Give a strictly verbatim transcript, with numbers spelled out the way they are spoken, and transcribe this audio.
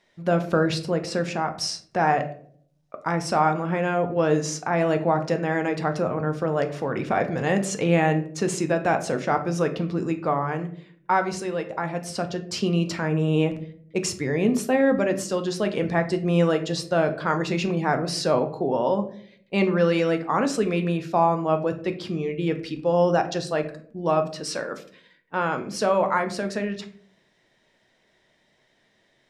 The first like surf shops that I saw in Lahaina was I like walked in there and I talked to the owner for like forty-five minutes, and to see that that surf shop is like completely gone. Obviously, like I had such a teeny tiny experience there, but it still just like impacted me. Like just the conversation we had was so cool and really like honestly made me fall in love with the community of people that just like love to surf. Um, so I'm so excited to